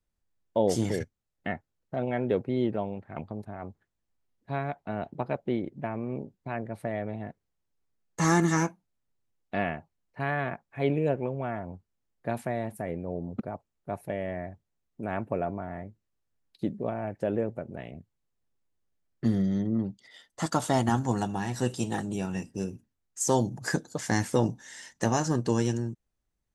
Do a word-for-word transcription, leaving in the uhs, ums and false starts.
โอโอเคเคครับอ่ะถ้างั้นเดี๋ยวพี่ลองถามคำถามถ้าเอ่อปกติดำทานกาแฟไหมฮะทานครับอ่าถ้าให้เลือกระหว่างกาแฟใส่นมกับกาแฟน้ำผลไม้คิดว่าจะเลือกแบบไหนอืมถ้ากาแฟน้ำผลไม้เคยกินอันเดียวเลยคือส้มกาแฟส้มแต่ว่าส่วนตัวยัง